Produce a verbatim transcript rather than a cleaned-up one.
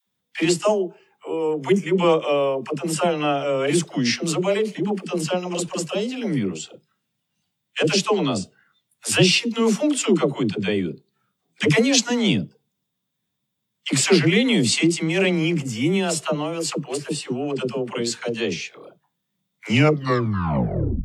перестал э, быть либо э, потенциально э, рискующим заболеть, либо потенциальным распространителем вируса. Это что у нас? Защитную функцию какую-то дает? Да, конечно, нет. И, к сожалению, все эти меры нигде не остановятся после всего вот этого происходящего. Ни одна.